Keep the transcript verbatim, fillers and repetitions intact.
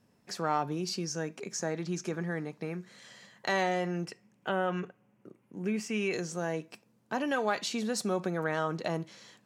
Robbie. She's like excited he's given her a nickname. And um, Lucy is like, I don't know why, she's just moping around, and